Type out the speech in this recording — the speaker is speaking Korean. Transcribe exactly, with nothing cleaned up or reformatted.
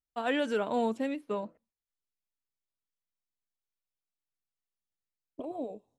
아, 알려주라. 어, 재밌어. 오.